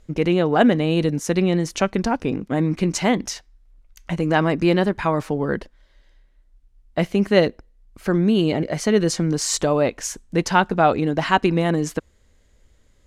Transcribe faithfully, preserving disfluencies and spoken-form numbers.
getting a lemonade and sitting in his truck and talking. I'm content. I think that might be another powerful word. I think that for me, and I studied this from the Stoics, they talk about, you know, the happy man is the